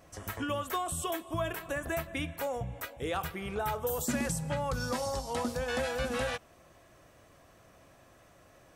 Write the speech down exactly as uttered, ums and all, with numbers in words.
Los dos son fuertes de pico y afilados espolones.